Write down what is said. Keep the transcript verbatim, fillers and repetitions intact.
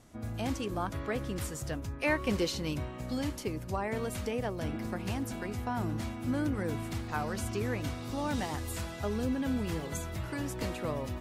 anti-lock braking system, air conditioning, Bluetooth wireless data link for hands-free phone, moonroof, power steering, floor mats, aluminum wheels, cruise control,